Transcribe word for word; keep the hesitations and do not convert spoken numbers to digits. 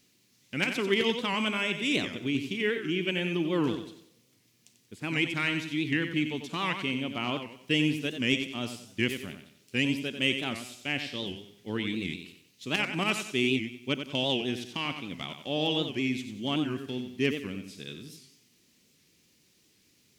And that's a real common idea that we hear even in the world. Because how many times do you hear people talking about things that make us different, things that make us special or unique? So that must be what Paul is talking about, all of these wonderful differences